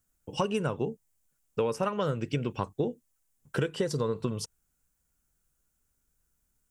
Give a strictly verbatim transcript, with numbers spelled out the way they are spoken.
확인하고 너가 사랑받는 느낌도 받고 그렇게 해서 너는 좀